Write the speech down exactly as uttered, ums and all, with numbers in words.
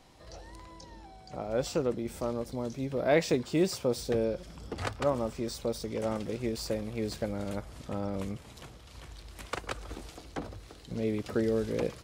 Uh, this shit'll be fun with more people. Actually, Q's supposed to... I don't know if he's supposed to get on, but he was saying he was gonna um, maybe pre-order it.